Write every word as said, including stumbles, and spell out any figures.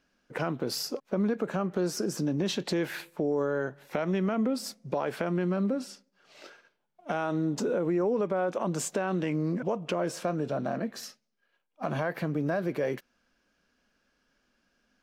Campus. Family Hippocampus is an initiative for family members, by family members. And uh, we're all about understanding what drives family dynamics and how can we navigate